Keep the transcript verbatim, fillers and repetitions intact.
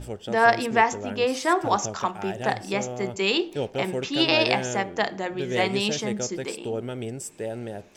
The investigation was completed yesterday, and P A accepted the resignation today.